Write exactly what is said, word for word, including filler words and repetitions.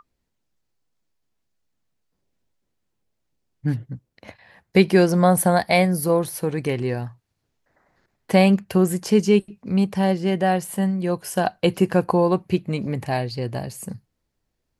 Peki o zaman sana en zor soru geliyor. Tank toz içecek mi tercih edersin yoksa Eti Kakaolu piknik mi tercih edersin?